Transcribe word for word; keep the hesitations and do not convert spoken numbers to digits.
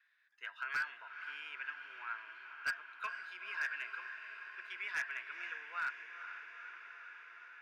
เดี๋ยวข้างล่างผมบอกพี่ไม่ต้องห่วงแต่ก็เมื่อกี้พี่หายไปไหนก็เมื่อกี้พี่หายไปไหนก็ไม่รู้ว่า